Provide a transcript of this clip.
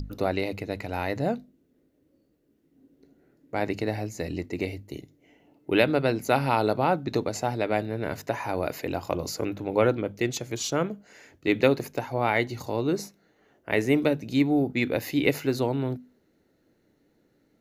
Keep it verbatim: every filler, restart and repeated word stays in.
برضو عليها كده كالعادة. بعد كده هلزق الاتجاه التاني، ولما بلزقها على بعض بتبقى سهلة بقى ان انا افتحها واقفلها. خلاص انتوا مجرد ما بتنشف الشمع بتبدأوا تفتحوها عادي خالص. عايزين بقى تجيبوا بيبقى فيه قفل صغنن